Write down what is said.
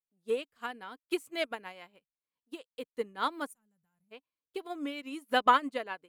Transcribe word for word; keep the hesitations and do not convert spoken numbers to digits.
یہ کھانا کس نے بنایا ہے؟ یہ اتنا مسالہ دار ہے کہ وہ میری زبان جلا دے۔